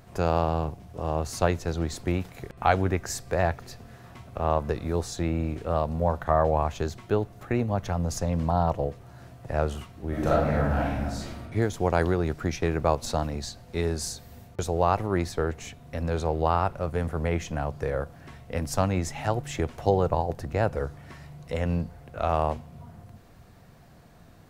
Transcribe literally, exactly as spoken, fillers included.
Uh, uh, sites as we speak. I would expect uh, that you'll see uh, more car washes built pretty much on the same model as we've done here in Hyannis. Here's what I really appreciated about Sonny's is there's a lot of research and there's a lot of information out there, and Sonny's helps you pull it all together. And uh,